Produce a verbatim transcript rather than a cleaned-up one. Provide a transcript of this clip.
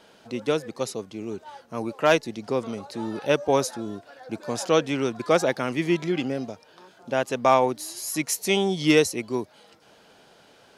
They just because of the road, and we cry to the government to help us to reconstruct the road, because I can vividly remember that about sixteen years ago,